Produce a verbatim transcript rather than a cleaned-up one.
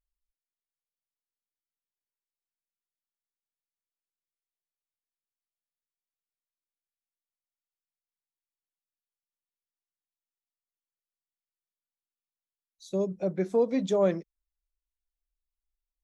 So uh, before we join,